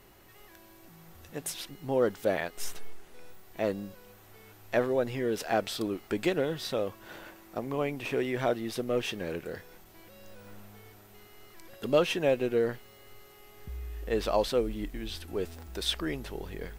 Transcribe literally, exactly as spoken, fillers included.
It's more advanced. And everyone here is absolute beginner, so I'm going to show you how to use the motion editor. The motion editor is also used with the screen tool here.